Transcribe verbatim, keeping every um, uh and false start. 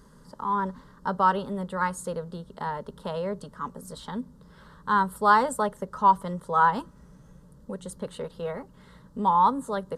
on a body in the dry state of de uh, decay or decomposition. Uh, flies like the coffin fly, which is pictured here. Moths like the